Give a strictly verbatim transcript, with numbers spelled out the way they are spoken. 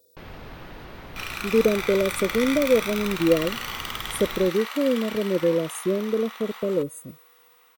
Durante la Segunda Guerra Mundial se produjo una remodelación de la fortaleza.